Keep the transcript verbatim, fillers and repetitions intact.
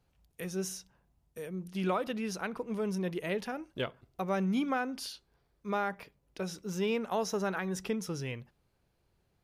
es ist, ähm, die Leute, die das angucken würden, sind ja die Eltern. Ja. Aber niemand mag das sehen, außer sein eigenes Kind zu sehen.